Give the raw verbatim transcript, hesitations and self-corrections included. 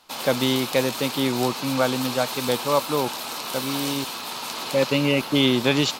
कभी कह देते हैं कि वोटिंग वाले में जाके बैठो आप लोग, कभी कहते हैं कि रजिस्ट